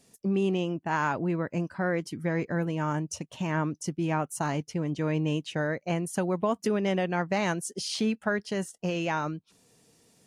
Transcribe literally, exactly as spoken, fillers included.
meaning that we were encouraged very early on to camp, to be outside, to enjoy nature. And so we're both doing it in our vans. She purchased a, um,